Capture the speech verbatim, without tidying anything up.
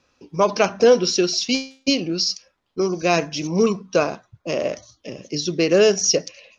maltratando seus filhos, num lugar de muita é, é, exuberância,